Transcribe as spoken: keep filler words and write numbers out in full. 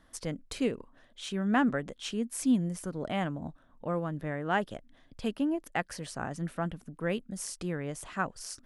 instant, too, she remembered that she had seen this little animal, or one very like it, taking its exercise in front of the great mysterious house.